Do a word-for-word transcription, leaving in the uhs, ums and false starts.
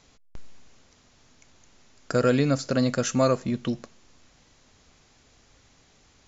каролина в стране кошмаров ютуб